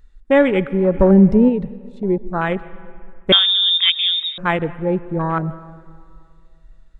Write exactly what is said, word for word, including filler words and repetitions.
Very agreeable indeed, she replied, hide a great yawn.